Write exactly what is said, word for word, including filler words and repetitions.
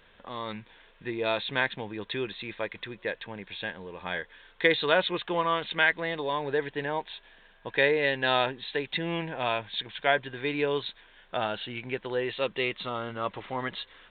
on the uh, Smacksmobile too to see if I could tweak that twenty percent a little higher. Okay, so that's what's going on at Smackland along with everything else. Okay, and uh, stay tuned, uh, subscribe to the videos uh, so you can get the latest updates on uh, performance.